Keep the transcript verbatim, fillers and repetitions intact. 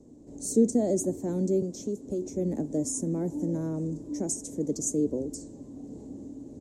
Suta is the founding chief patron of the Samarthanam Trust for the Disabled.